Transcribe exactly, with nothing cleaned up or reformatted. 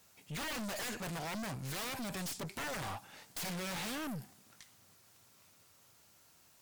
Jorden med alt, hvad den rummer, verden og dens beboere, tilhører Herren.